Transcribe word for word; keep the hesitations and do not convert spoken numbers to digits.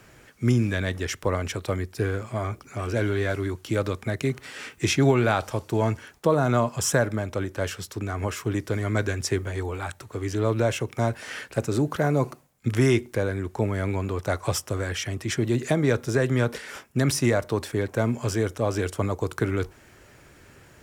minden egyes parancsot, amit az elöljárójuk kiadott nekik, és jól láthatóan, talán a, a szerb mentalitáshoz tudnám hasonlítani, a medencében jól láttuk a vízilabdásoknál, tehát az ukránok végtelenül komolyan gondolták azt a versenyt is, hogy emiatt az egy miatt nem Szijjártót féltem, azért azért vannak ott körülött